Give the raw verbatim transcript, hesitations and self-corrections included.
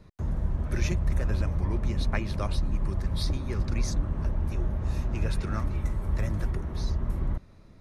Projecte que desenvolupi espais d'oci i potenciï el turisme actiu i gastronòmic, trenta punts.